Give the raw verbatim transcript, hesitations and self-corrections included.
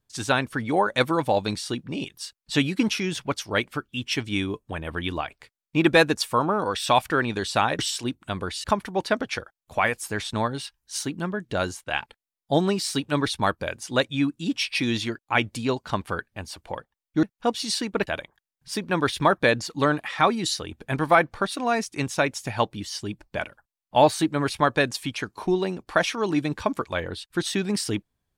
It's designed for your ever-evolving sleep needs, so you can choose what's right for each of you whenever you like. Need a bed that's firmer or softer on either side? Sleep Number's comfortable temperature quiets their snores. Sleep Number does that. Only Sleep Number smart beds let you each choose your ideal comfort and support. Your helps you sleep at a setting. Sleep Number smart beds learn how you sleep and provide personalized insights to help you sleep better. All Sleep Number smart beds feature cooling, pressure-relieving comfort layers for soothing sleep